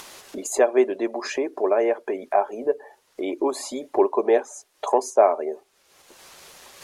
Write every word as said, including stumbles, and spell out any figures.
Il servait de débouché pour l'arrière-pays aride et aussi pour le commerce transsaharien.